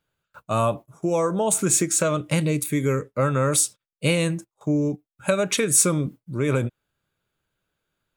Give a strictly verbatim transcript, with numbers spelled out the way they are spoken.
uh, who are mostly six, seven, and eight figure earners and who have achieved some really